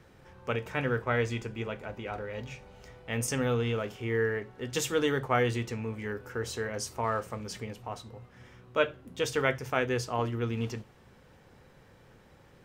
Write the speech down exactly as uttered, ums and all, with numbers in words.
but it kind of requires you to be like at the outer edge. And similarly, like here, it just really requires you to move your cursor as far from the screen as possible. But just to rectify this, all you really need to